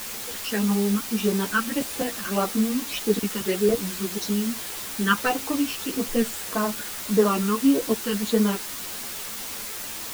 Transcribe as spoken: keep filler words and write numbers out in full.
občanům, že na adrese Hlavní čtyřicet devět v Zubří na parkovišti u Teska byla nově otevřena